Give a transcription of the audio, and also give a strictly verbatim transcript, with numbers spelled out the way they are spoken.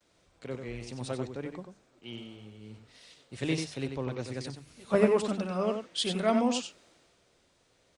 Creo que hicimos algo histórico y, y feliz, feliz por la clasificación. Joder, vuestro entrenador, sin Ramos...